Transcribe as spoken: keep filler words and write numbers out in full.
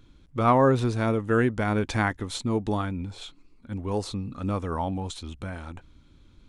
Bowers has had a very bad attack of snow blindness, and Wilson another almost as bad.